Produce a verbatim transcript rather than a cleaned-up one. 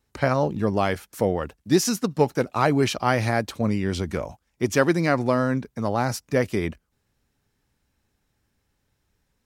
Propel Your Life Forward. This is the book that I wish I had twenty years ago. It's everything I've learned in the last decade